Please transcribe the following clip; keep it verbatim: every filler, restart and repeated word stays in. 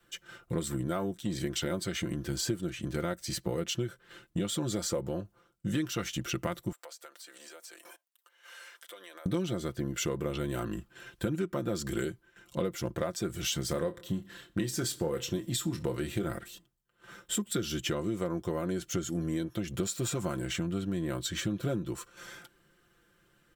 Rozwój nauki i zwiększająca się intensywność interakcji społecznych niosą za sobą w większości przypadków postęp cywilizacyjny. Kto nie nadąża za tymi przeobrażeniami, ten wypada z gry o lepszą pracę, wyższe zarobki, miejsce w społecznej i służbowej hierarchii. Sukces życiowy warunkowany jest przez umiejętność dostosowania się do zmieniających się trendów,